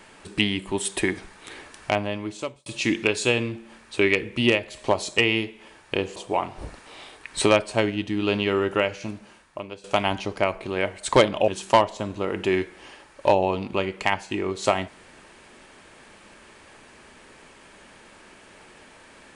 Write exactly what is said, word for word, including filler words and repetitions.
b equals two. And then we substitute this in, so you get bx plus a is one. So that's how you do linear regression on this financial calculator. It's quite an it's far simpler to do on like a Casio sine.